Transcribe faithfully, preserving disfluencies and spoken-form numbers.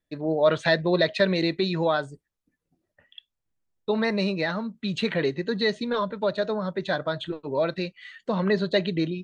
वो, और शायद वो लेक्चर मेरे पे ही हो आज, तो मैं नहीं गया। हम पीछे खड़े थे, तो जैसे ही मैं वहां पे पहुंचा तो वहां पे चार पांच लोग और थे। तो हमने सोचा कि डेली